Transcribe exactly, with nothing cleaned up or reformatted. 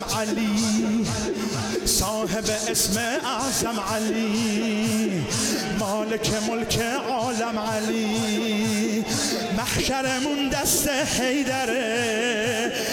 علي صاحب اسم اعظم علی، مالک ملک عالم علی، محشرمون دست حیدره،